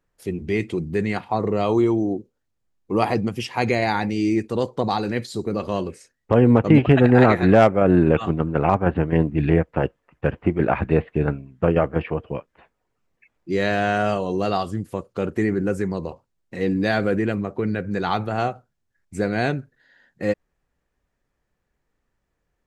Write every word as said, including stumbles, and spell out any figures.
في البيت والدنيا حر قوي و... والواحد مفيش حاجة يعني يترطب على نفسه كده خالص. طيب ما طب تيجي نقول كده لك نلعب حاجة. اللعبة اللي اه كنا بنلعبها زمان دي، اللي هي بتاعت ترتيب الأحداث، كده نضيع بيها شوية وقت. يا والله العظيم فكرتني بالذي مضى. اللعبة دي لما كنا بنلعبها زمان،